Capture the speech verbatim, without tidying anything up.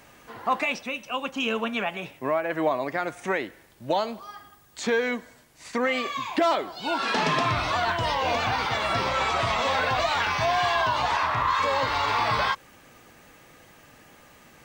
OK, Street, over to you when you're ready. Right, everyone, on the count of three. One, two, three, go!